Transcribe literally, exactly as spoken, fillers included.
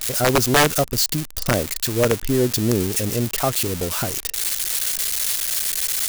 I was led up a steep plank to what appeared to me an incalculable height.